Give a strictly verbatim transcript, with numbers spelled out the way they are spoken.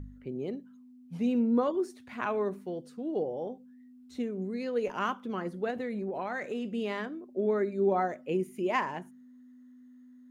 opinion, the most powerful tool to really optimize whether you are A B M or you are A C S